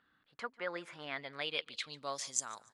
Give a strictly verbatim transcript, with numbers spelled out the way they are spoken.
He took Billy's hand and laid it between both his own.